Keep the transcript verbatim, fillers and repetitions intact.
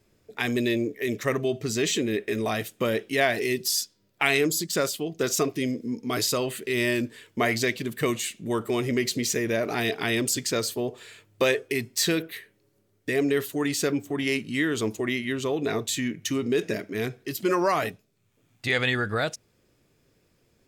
I'm in an incredible position in life. But yeah, it's, I am successful. That's something myself and my executive coach work on. He makes me say that I, I am successful, but it took damn near forty-seven, forty-eight years. I'm forty-eight years old now to, to admit that, man. It's been a ride. Do you have any regrets?